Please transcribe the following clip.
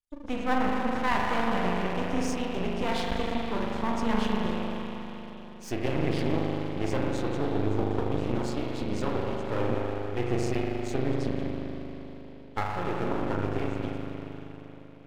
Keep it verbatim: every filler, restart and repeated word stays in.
Des voix le contrat à terme avec le P T C et l'E T H prévu pour le trente et un juillet. Ces derniers jours, les annonces autour de nouveaux produits financiers utilisant le Bitcoin, B T C, se multiplient. Après les demandes d'un E T F I,